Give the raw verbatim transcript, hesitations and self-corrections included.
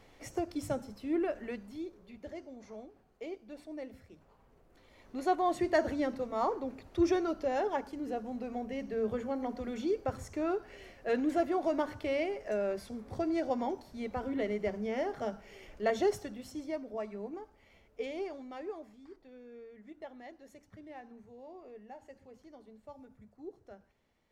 Texte qui s'intitule « Le dit du Drégonjon et de son elferie ». Nous avons ensuite Adrien Thomas, donc tout jeune auteur à qui nous avons demandé de rejoindre l'anthologie parce que euh, nous avions remarqué euh, son premier roman qui est paru l'année dernière, La geste du sixième royaume, et on a eu envie de lui permettre de s'exprimer à nouveau, euh, là cette fois-ci dans une forme plus courte.